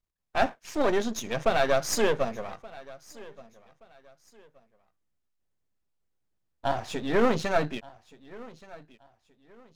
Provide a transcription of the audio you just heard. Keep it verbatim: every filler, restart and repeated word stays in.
哎，父母节是几月份来着？四月份是吧？四月份是吧？四月份是吧？啊，也就是说你现在比，也就是说你现在比，也就是说你。